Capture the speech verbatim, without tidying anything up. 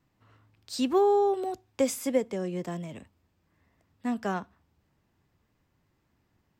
希望を持って全てを委ねる。なんか